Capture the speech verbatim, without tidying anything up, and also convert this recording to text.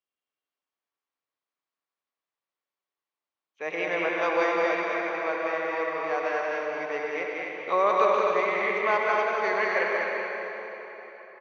सही में मतलब वही याद आ जाता है मूवी देख के। तो तो रील्स में आपका मतलब फेवरेट कैरेक्टर